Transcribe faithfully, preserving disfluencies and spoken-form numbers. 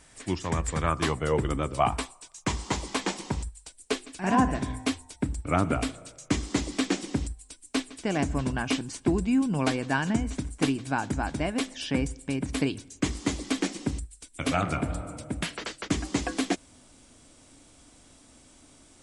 Slušalaca Radio Beograda dva. Radar. Radar. Telefon u našem studiju nula jedanaest tri dva dva devet šest pet tri. Radar.